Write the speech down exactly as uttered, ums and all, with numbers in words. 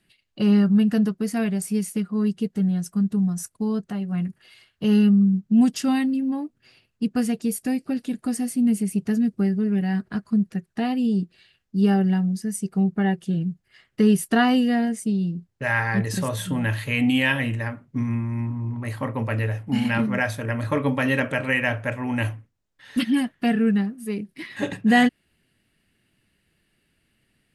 Eh, me encantó pues saber así este hobby que tenías con tu mascota y bueno, em, mucho ánimo y pues aquí estoy, cualquier cosa si necesitas me puedes volver a, a contactar y, y hablamos así como para que te distraigas y, y Dale, pues sos una genia y la mm, mejor compañera. Un abrazo, la mejor compañera perrera, perruna. perruna, sí. Dale.